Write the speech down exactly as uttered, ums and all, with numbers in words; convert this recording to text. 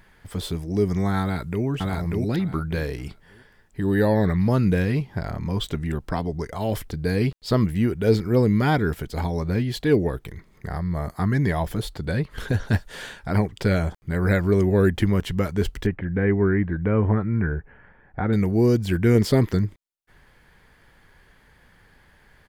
Office of Living Loud Outdoors on Labor Day. Here we are on a Monday. Uh, most of you are probably off today. Some of you, it doesn't really matter if it's a holiday. You're still working. I'm uh, I'm in the office today. I don't uh, never have really worried too much about this particular day. We're either dove hunting or out in the woods or doing something.